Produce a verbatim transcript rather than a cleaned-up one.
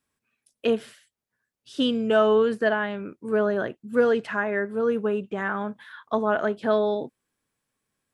if he knows that I'm really, like, really tired, really weighed down, a lot like, he'll